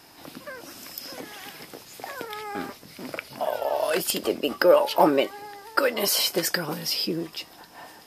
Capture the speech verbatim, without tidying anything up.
Oh, is she the big girl? Oh my goodness, this girl is huge.